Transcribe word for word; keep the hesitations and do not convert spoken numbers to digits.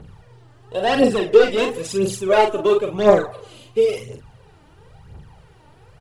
And that is a big emphasis throughout the book of Mark. He,